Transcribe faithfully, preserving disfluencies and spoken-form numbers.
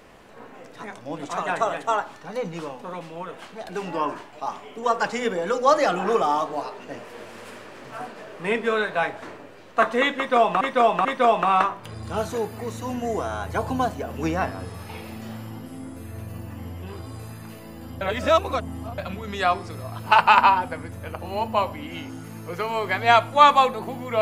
မောချာချာချာလိုက်ဒါနဲ့နေပါတော်တော်မောတယ်အလုံးမသွားဘူးဟာ तू ကတထေးပဲအလုံးသွားတရားလို့လို့လားကွာမင်းပြောတဲ့အတိုင်းတထေးဖြစ်တော့မှာဖြစ်တော့မှာဖြစ်တော့မှာဒါဆိုကိုစိုးမိုးကရောက်ခမစီအမွေရတာလေဒီစမ်းမကအမွေမရဘူးဆိုတော့ဟာတပည့်တော်ပေါက်ပြီဟိုဆိုခင်ဗျာပွားပေါက်တစ်ခုခုတော့